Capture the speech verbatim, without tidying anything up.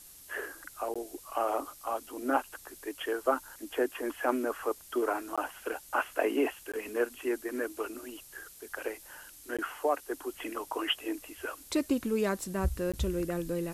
au a, adunat câte ceva în ceea ce înseamnă făptura noastră. Asta este o energie de nebănuit pe care noi foarte puțin o conștientizăm. Ce titlu i-ați dat celui de-al doilea?